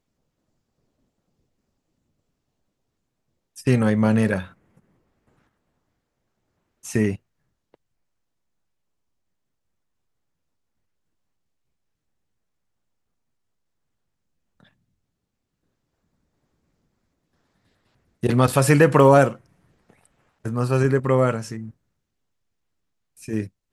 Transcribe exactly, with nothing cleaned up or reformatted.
Sí, no hay manera. Sí, y el más fácil de probar, es más fácil de probar, sí, sí.